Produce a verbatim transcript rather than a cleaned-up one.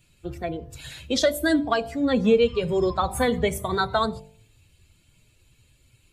Հիշեցնեմ, պայթյունը երեք է որոտացել դեսպանատան